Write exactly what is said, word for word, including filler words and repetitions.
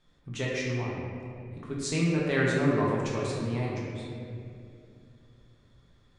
Objection one. It would seem that there is no love of choice in the angels.